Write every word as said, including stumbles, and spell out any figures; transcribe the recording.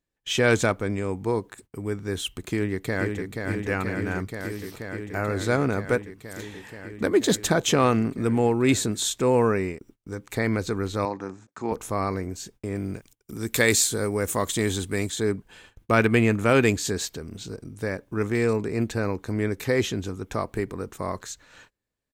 shows up in your book with this peculiar character, character down in um, Arizona. But let me just touch on the more recent story that came as a result of court filings in the case uh, where Fox News is being sued by Dominion Voting Systems that revealed internal communications of the top people at Fox